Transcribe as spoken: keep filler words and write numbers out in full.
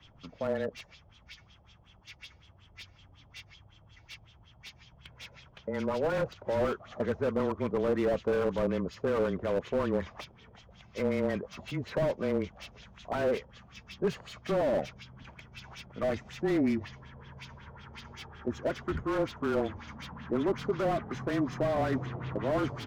planet. And my last part, like I said, I've been working with a lady out there by the name of Sarah in California, and she's taught me, I, this straw that I see, it's extraterrestrial. It looks about the same size of our